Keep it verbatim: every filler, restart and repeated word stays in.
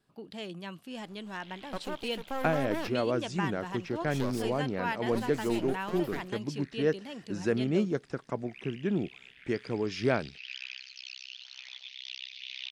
cụ thể nhằm phi hạt nhân hóa bán đảo Triều Tiên. Aya جوازینا کوچەکانی نێوانیان ئەوەندە گەورە و کوڕن کە بگوترێت زەمینەی یەکتر قبولکردن و پێکەوە ژیان.